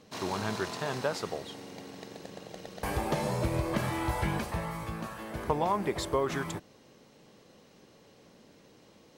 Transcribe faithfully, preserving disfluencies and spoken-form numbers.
to one hundred ten decibels. Prolonged exposure to